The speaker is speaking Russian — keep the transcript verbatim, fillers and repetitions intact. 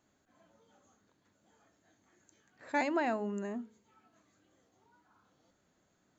хай моя умная